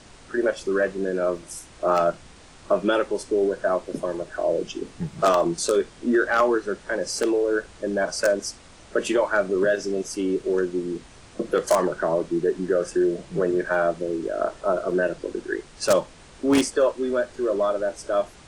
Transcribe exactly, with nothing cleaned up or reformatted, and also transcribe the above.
pretty much the regimen of uh, of medical school without the pharmacology. Mm-hmm. Um, so your hours are kind of similar in that sense, but you don't have the residency or the the pharmacology that you go through when you have a uh, a medical degree. So we still we went through a lot of that stuff.